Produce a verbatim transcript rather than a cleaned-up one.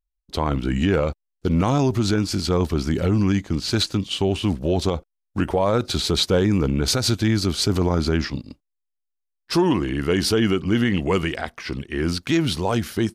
times a year, the Nile presents itself as the only consistent source of water required to sustain the necessities of civilization. Truly, they say that living where the action is gives life a